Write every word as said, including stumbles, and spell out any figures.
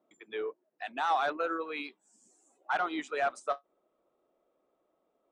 you can do. And now I literally, I don't usually have a stuff